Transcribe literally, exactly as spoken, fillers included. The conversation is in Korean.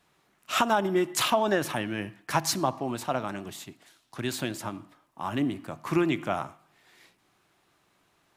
하나님의 차원의 삶을 같이 맛보며 살아가는 것이 그리스도인 삶 아닙니까? 그러니까